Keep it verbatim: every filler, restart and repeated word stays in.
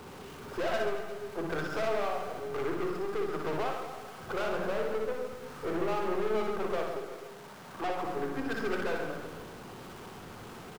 Тя е потресава правителството за това, в края на краищата е била анонимна депортация. Малко политически да кажем.